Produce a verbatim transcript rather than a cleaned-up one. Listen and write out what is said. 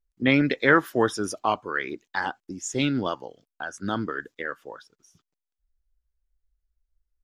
Named air forces operate at the same level as numbered air forces.